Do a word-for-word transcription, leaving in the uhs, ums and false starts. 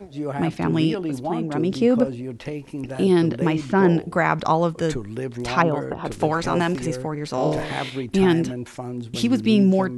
my family really was playing Rummikub, and my son grabbed all of the tiles that had fours on them because he's four years old, and he was being more